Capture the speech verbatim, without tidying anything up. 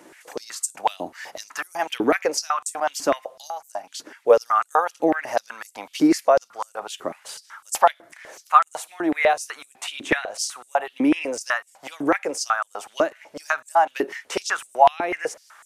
pleased to dwell, and through him to reconcile to himself all things, whether on earth or in heaven, making peace by the blood of his cross. Let's pray. Father, this morning we ask that you would teach us what it means that you're reconciled us, what you have done, but teach us why this